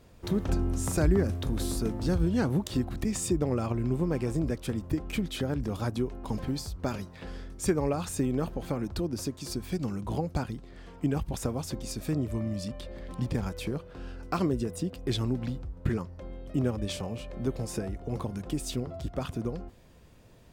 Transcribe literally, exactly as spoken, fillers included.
Toutes, salut à tous, bienvenue à vous qui écoutez C'est dans l'art, le nouveau magazine d'actualité culturelle de Radio Campus Paris. C'est dans l'art, c'est une heure pour faire le tour de ce qui se fait dans le Grand Paris, une heure pour savoir ce qui se fait niveau musique, littérature, art médiatique et j'en oublie plein. Une heure d'échange, de conseils ou encore de questions qui partent dans